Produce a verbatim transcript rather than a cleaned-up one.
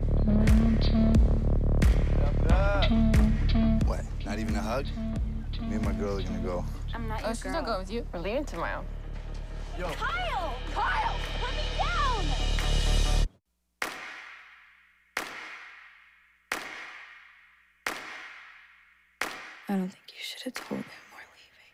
What, not even a hug? Me and my girl are gonna go. I'm not your oh, she's girl. Not going with you. We're leaving tomorrow. Yo. Kyle! Kyle! Put me down! I don't think you should have told him we're leaving.